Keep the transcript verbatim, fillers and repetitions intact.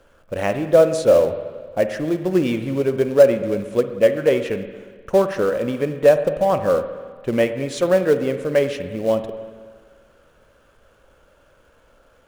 But had he done so, I truly believe he would have been ready to inflict degradation, torture, and even death upon her to make me surrender the information he wanted.